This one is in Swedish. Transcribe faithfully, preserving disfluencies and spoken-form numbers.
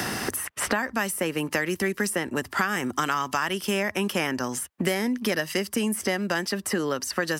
Start by saving thirty-three percent with Prime on all body care and candles. Then get a fifteen stem bunch of tulips for just